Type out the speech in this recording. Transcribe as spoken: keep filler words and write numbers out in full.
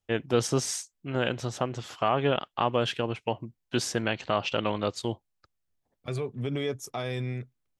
Ja, das ist eine interessante Frage, aber ich glaube, ich brauche ein bisschen mehr Klarstellung dazu. Also, wenn du jetzt ein